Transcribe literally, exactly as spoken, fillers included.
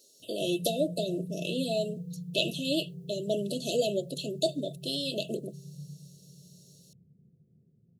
là cháu cần phải uh, cảm thấy uh, mình có thể làm một cái thành tích, một cái đạt được một